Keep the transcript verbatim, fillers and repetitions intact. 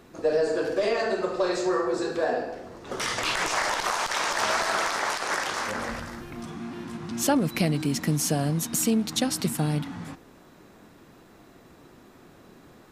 that has been banned in the place where it was invented. Some of Kennedy's concerns seemed justified.